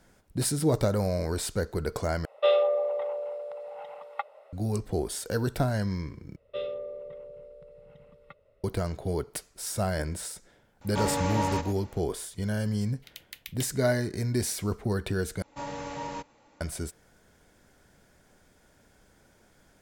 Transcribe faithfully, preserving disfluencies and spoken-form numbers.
This is what I don't respect with the climate. Goalposts. Every time, quote unquote, science, they just move the goalposts. You know what I mean? This guy in this report here is going to answer.